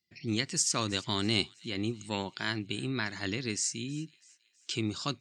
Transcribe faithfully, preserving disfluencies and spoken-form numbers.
نیت صادقانه، یعنی واقعا به این مرحله رسید که میخواد